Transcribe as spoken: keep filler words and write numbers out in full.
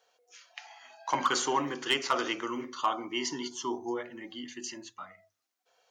Kompressoren mit Drehzahlregelung tragen wesentlich zur hoher Energieeffizienz bei.